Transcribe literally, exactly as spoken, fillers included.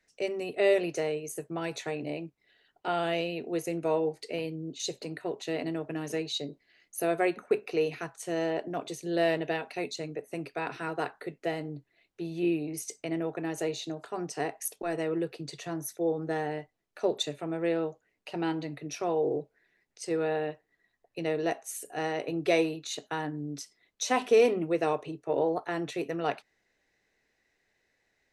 In the early days of my training, I was involved in shifting culture in an organisation. So I very quickly had to not just learn about coaching, but think about how that could then be used in an organisational context where they were looking to transform their culture from a real command and control to a, you know, let's uh, engage and check in with our people and treat them like